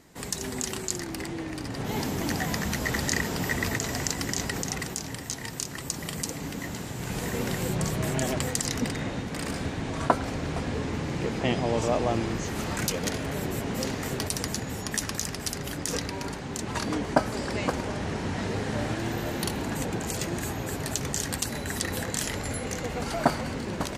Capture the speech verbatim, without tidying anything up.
Get paint all over that lens.